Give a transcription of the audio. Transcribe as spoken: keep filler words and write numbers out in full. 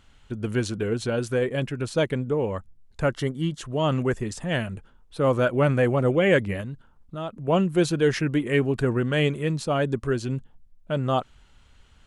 the visitors as they entered a second door, touching each one with his hand, so that when they went away again, not one visitor should be able to remain inside the prison, and not